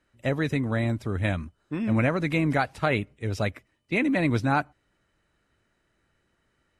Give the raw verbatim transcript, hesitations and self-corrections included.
Everything ran through him. Mm. And whenever the game got tight, it was like Danny Manning was not